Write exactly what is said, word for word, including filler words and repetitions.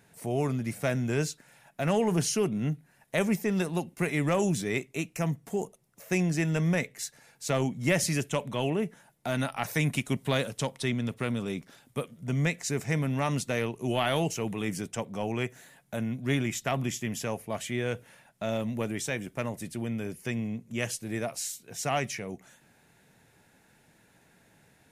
four and the defenders, and all of a sudden, everything that looked pretty rosy, it can put things in the mix. So, yes, he's a top goalie, and I think he could play at a top team in the Premier League. But the mix of him and Ramsdale, who I also believe is a top goalie, and really established himself last year, um, whether he saves a penalty to win the thing yesterday, that's a sideshow.